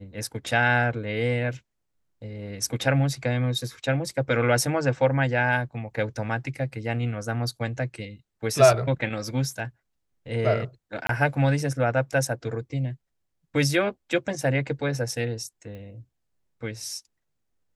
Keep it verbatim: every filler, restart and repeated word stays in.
escuchar, leer, eh, escuchar música, a mí me gusta escuchar música, pero lo hacemos de forma ya como que automática, que ya ni nos damos cuenta que pues es Claro, algo que nos gusta. Eh, claro. ajá, como dices, lo adaptas a tu rutina. Pues yo, yo pensaría que puedes hacer este, pues.